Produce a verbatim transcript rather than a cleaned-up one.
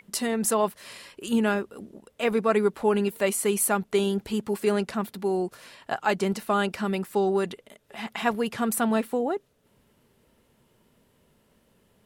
terms of, you know, everybody reporting if they see something, people feeling comfortable uh, identifying, coming forward? H- have we come some way forward?